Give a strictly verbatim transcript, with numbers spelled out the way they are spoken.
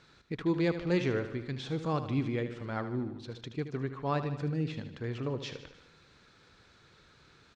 It will be a pleasure if we can so far deviate from our rules as to give the required information to his lordship.